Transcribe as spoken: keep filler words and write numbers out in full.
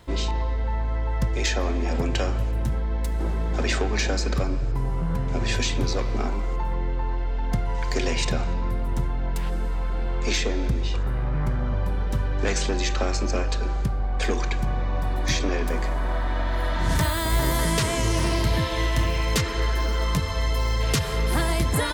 Ich, ich schaue in mir runter. Habe ich Vogelscheiße dran? Habe ich verschiedene Socken an? Gelächter. Ich schäme mich. Wechsle die Straßenseite. Flucht. Schnell weg.